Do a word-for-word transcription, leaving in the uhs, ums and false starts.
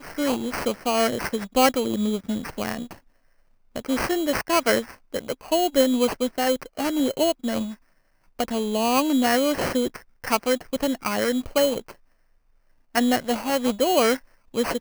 free so far as his bodily movements went, but he soon discovered that the coal bin was without any opening, but a long, narrow chute covered with an iron plate, and that the heavy door was the